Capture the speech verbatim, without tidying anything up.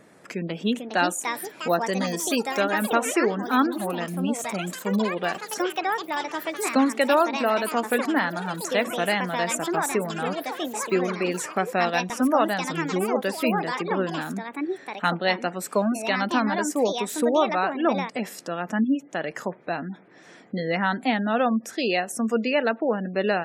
kunde hittas och att det nu sitter en person anhållen misstänkt för mordet. Skånska Dagbladet har följt med, Skånska Dagbladet har följt med när han träffade en av dessa personer, spolbilschauffören som var den som gjorde fyndet i brunnen. Han berättar för Skånskan att han hade svårt att sova långt efter att han hittade kroppen. Nu är han en av de tre som får dela på en belöning.